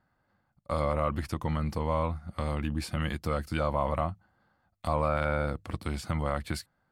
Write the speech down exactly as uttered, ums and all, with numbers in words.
Rád bych to komentoval, líbí se mi i to, jak to dělá Vávra, ale protože jsem voják český,